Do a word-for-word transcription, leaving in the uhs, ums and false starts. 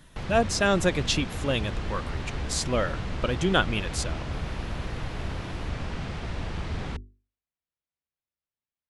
That sounds like a cheap fling at the poor creature, a slur, but I do not mean it so.